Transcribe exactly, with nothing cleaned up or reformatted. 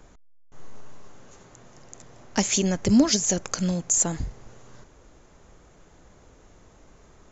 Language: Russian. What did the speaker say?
афина ты можешь заткнуться